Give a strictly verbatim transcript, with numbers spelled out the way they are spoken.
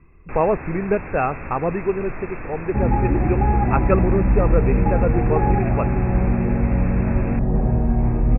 পাওয়া সিলিন্ডারটা স্বাভাবিক ওজনের থেকে কম দেখাচ্ছে। আজকাল মনে হচ্ছে আমরা বেশি টাকা দিয়ে কম জিনিস পাচ্ছি।